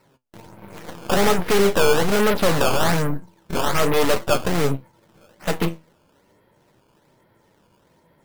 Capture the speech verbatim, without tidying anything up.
Kung mag-filter, huwag naman sobrahan. Nakakagulat ako eh. Sa